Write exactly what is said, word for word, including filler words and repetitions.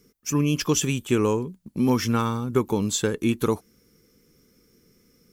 Sluníčko svítilo, možná dokonce i trochu